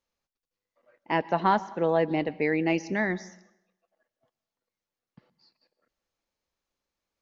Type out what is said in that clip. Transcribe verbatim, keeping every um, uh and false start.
At the hospital, I met a very nice nurse.